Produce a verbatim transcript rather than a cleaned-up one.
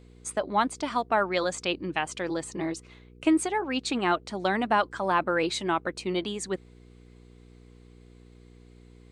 that wants to help our real estate investor listeners, consider reaching out to learn about collaboration opportunities with